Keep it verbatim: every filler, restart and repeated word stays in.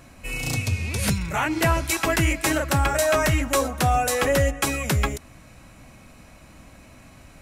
रांडिया की पड़ी किलकारे आई वो काले की